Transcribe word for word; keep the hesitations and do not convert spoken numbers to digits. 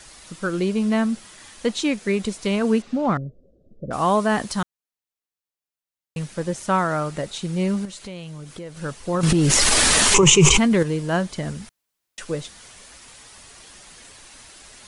of her leaving them that she agreed to stay a week more, but all that time for the sorrow that she knew her staying would give her poor beast, for she tenderly loved him, wished